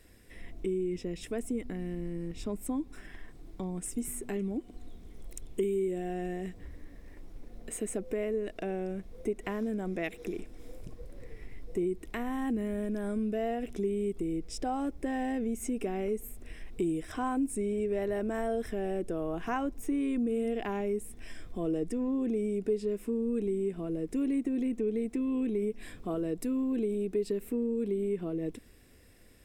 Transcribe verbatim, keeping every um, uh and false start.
Et j'ai choisi une chanson en suisse allemand. Et euh, ça s'appelle euh, Dit Ahnen am Bergli. Dit Ahnen am Bergli, dit steht der weisse Geiss. Ich kann sie welle melken, da haut sie mir Eis. Holle Duli, bist ein Fuli, holle Duli, Duli, Duli, Duli. Holle Duli, bist ein Fuli, holle Duli.